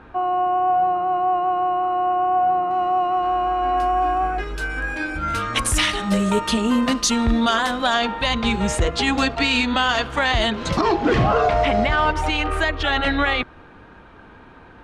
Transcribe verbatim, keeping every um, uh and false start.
And suddenly you came into my life and you said you would be my friend. And now I'm seeing sunshine and rain.